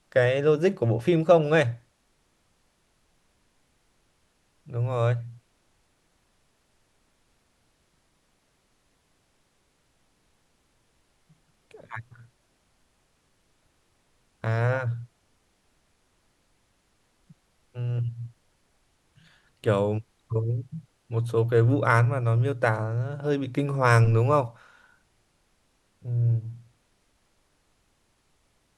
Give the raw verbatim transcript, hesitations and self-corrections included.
cái logic của bộ phim không ấy. Đúng rồi. À, ừ, kiểu một số một số cái vụ án mà nó miêu tả nó hơi bị kinh hoàng đúng không? Ừ.